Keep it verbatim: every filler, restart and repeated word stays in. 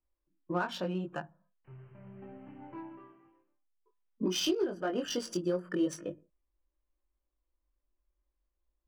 Ваша Рита. Мужчина, развалившись, сидел в кресле.